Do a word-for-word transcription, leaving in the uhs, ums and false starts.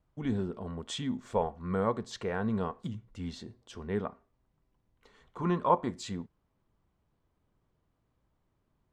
mulighed og motiv for mørkets gerninger i disse tunneller. Kun en objektiv